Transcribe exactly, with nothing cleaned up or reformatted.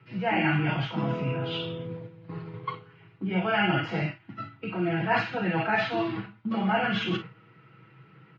Ya eran viejos conocidos. Llegó la noche y con el rastro del ocaso tomaron sus